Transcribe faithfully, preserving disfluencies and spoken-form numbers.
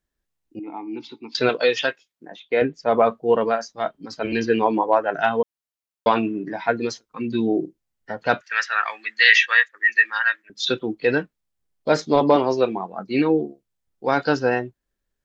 نبقى بنبسط نفسنا بأي شكل من الأشكال، سواء بقى كورة بقى، سواء مثلا ننزل نقعد مع بعض على القهوة. طبعا لحد مثلا عنده كبت مثلا أو متضايق شوية فبينزل معانا بنبسطه وكده، بس بنقعد بقى نهزر مع بعضينا و... وهكذا يعني.